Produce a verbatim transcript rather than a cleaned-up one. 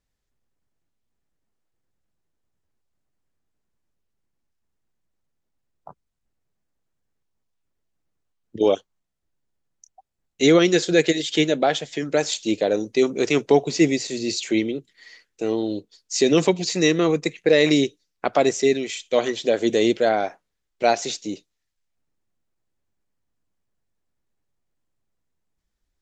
Boa. Eu ainda sou daqueles que ainda baixa filme pra assistir, cara. Eu não tenho, eu tenho poucos serviços de streaming. Então, se eu não for pro cinema, eu vou ter que esperar ele aparecer nos torrents da vida aí pra, pra assistir.